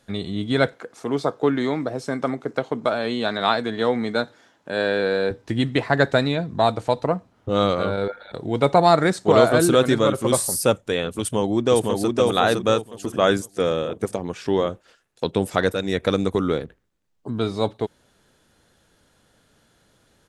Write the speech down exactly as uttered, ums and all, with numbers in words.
يعني يجي لك فلوسك كل يوم، بحيث ان انت ممكن تاخد بقى ايه يعني العائد اليومي ده، آه تجيب بيه حاجة تانية بعد فترة. اه اه. آه وده طبعا ريسكه ولو في نفس اقل الوقت يبقى بالنسبة الفلوس للتضخم. ثابته، يعني الفلوس موجوده، فلوس وفي نفس الوقت موجوده من وفي نفس العائد بقى الوقت تشوف لو عايز ت- تفتح مشروع، تحطهم في حاجات تانية، الكلام ده كله يعني. بالظبط.